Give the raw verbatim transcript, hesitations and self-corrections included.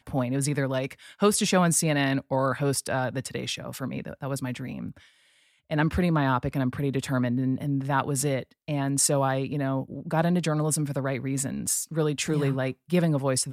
point. It was either like host a show on C N N or host uh, the Today Show for me. That, that was my dream. And I'm pretty myopic and I'm pretty determined, and, and that was it. And so I, you know, got into journalism for the right reasons, really, truly yeah. like giving a voice to